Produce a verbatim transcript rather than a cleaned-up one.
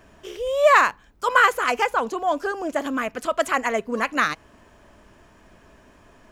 เฮียก็มาสายแค่สองชั่วโมงครึ่งมึงจะทำไมประชดประชันอะไรกูนักหนา